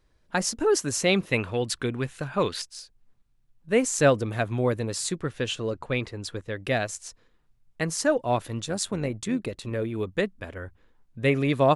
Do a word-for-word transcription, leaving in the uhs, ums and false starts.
I suppose the same thing holds good with the hosts. They seldom have more than a superficial acquaintance with their guests, and so often just when they do get to know you a bit better, they leave off